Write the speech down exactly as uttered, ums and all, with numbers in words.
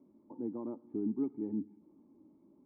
what they got up to in Brooklyn.